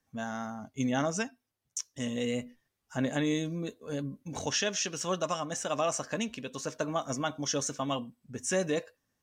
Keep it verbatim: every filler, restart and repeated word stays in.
מהעניין הזה. אני, אני חושב שבסופו של דבר המסר עבר לשחקנים, כי בתוספת הזמן, כמו שיוסף אמר בצדק,